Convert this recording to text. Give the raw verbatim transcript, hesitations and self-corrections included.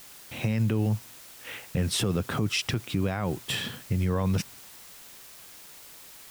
handle. And so the coach took you out and you're on the